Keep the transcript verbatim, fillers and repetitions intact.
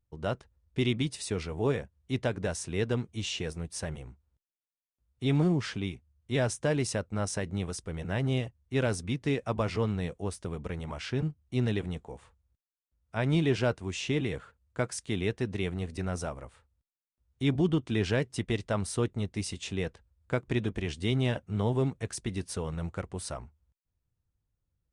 солдат, перебить все живое и тогда следом исчезнуть самим. И мы ушли, и остались от нас одни воспоминания и разбитые обожженные остовы бронемашин и наливников. Они лежат в ущельях, как скелеты древних динозавров. И будут лежать теперь там сотни тысяч лет, как предупреждение новым экспедиционным корпусам.